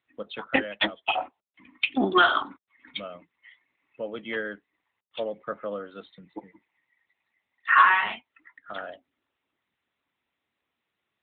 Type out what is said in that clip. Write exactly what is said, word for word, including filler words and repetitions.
What's your cardiac output? Low. Low. What would your total peripheral resistance be? High. High.